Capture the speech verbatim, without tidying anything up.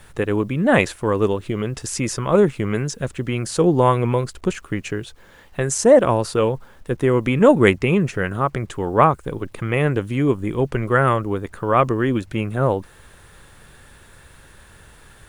that it would be nice for a little human to see some other humans after being so long amongst bush creatures, and said also that there would be no great danger in hopping to a rock that would command a view of the open ground where the corroboree was being held.